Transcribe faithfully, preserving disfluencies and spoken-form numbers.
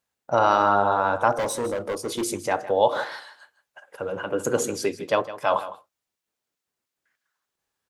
啊、大多数人都是去新加坡，可能他的这个薪水比较高。